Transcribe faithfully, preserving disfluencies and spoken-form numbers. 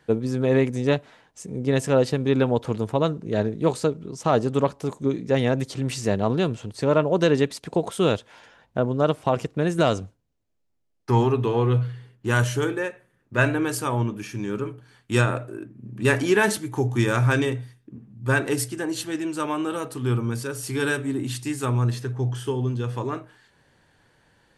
Bizim eve gidince yine sigara içen biriyle mi oturdun falan. Yani yoksa sadece durakta yan yana dikilmişiz yani, anlıyor musun? Sigaranın o derece pis bir kokusu var. Yani bunları fark etmeniz lazım. Doğru doğru. Ya şöyle, ben de mesela onu düşünüyorum. Ya ya iğrenç bir koku ya. Hani ben eskiden içmediğim zamanları hatırlıyorum mesela. Sigara biri içtiği zaman işte kokusu olunca falan.